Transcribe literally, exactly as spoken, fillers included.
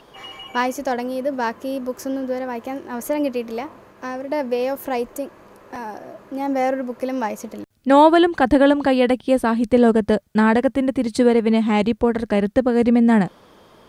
വായിച്ച് തുടങ്ങിയത്. ബാക്കി ബുക്സൊന്നും ഇതുവരെ വായിക്കാൻ അവസരം കിട്ടിയിട്ടില്ല. അവരുടെ വേ ഓഫ് റൈറ്റിംഗ് ഞാൻ വേറൊരു ബുക്കിലും വായിച്ചിട്ടില്ല. നോവലും കഥകളും കൈയടക്കിയ സാഹിത്യലോകത്ത് നാടകത്തിന്റെ തിരിച്ചുവരവിന് ഹാരി പോട്ടർ കരുത്ത് പകരുമെന്നാണ്